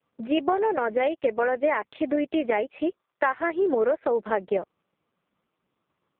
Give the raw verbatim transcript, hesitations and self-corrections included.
ଜୀବନ ନ ଯାଇ କେବଳ ଯେ ଆଖି ଦୁଇଟି ଯାଇଛି ତାହା ହିଁ ମୋର ସୌଭାଗ୍ୟ।